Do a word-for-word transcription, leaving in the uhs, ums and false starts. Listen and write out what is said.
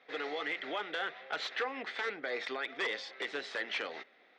than a one-hit wonder, a strong fan base like this is essential.